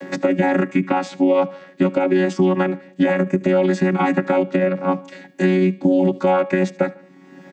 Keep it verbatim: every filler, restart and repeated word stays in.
järkikasvua, joka vie Suomen järkiteolliseen aikakauteen, ei kuulukaan kestä.